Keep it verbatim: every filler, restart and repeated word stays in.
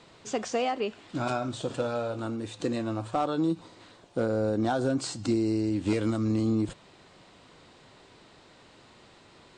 Sakizay ary misaotra nanome fitenenana farany ny azany tsy de verina amin'ny